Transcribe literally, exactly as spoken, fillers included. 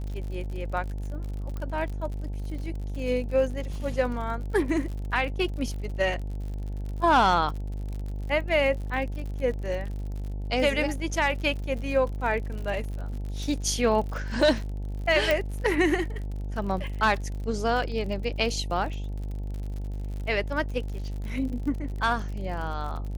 kediye diye baktım. O kadar tatlı küçücük ki gözleri kocaman. Erkekmiş bir de. Aa, Evet, erkek kedi. Ezgi Çevremizde hiç erkek kedi yok farkındaysan. hiç yok. Evet. Tamam, artık Buz'a yeni bir eş var. Evet ama tekir. Ah ya.